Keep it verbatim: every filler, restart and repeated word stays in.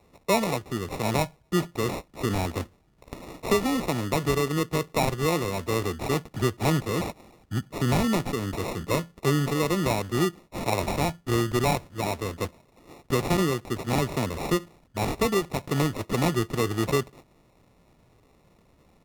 Tam üstös sınavdı. Sezon sonunda görevini Pep Guardiola'ya devredecek Juventus, sınav maçı öncesinde oyuncuların verdiği savaşa övgüler yağdırdı. Geçen yılki sınav sonrası başka bir takımın hüküme getirebilecek